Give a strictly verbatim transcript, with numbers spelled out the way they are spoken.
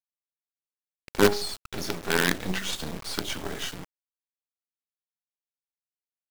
This is a very interesting situation.